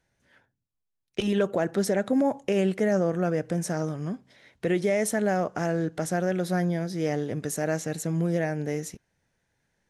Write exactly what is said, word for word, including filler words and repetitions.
Y lo cual pues era como el creador lo había pensado, ¿no? Pero ya es a la- al pasar de los años y al empezar a hacerse muy grandes